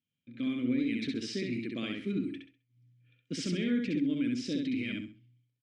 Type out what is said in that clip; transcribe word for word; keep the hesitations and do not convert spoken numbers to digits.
had gone away into the city to buy food. The Samaritan woman said to him,